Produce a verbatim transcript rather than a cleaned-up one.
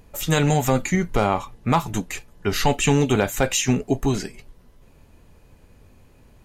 finalement vaincu par Marduk, le champion de la faction opposée.